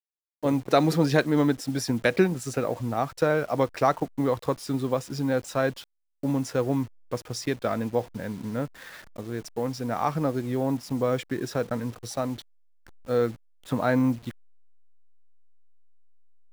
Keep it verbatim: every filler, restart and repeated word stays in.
Und da muss man sich halt immer mit so ein bisschen betteln, das ist halt auch ein Nachteil. Aber klar gucken wir auch trotzdem so, was ist in der Zeit um uns herum, was passiert da an den Wochenenden. Ne? Also jetzt bei uns in der Aachener Region zum Beispiel ist halt dann interessant, äh, zum einen die